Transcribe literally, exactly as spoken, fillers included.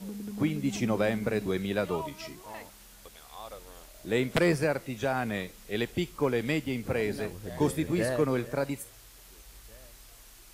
quindici novembre duemiladodici. Le imprese artigiane e le piccole e medie imprese costituiscono il tradizionale